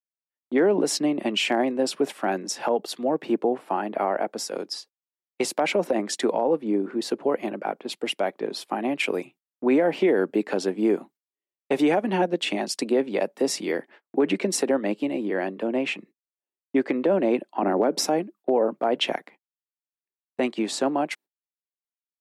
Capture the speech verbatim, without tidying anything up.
Your listening and sharing this with friends helps more people find our episodes. A special thanks to all of you who support Anabaptist Perspectives financially. We are here because of you. If you haven't had the chance to give yet this year, would you consider making a year-end donation? You can donate on our website or by check. Thank you so much.